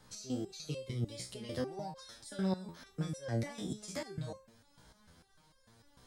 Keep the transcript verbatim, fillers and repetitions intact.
信じているんですけれども、そのまずはだいいちだんの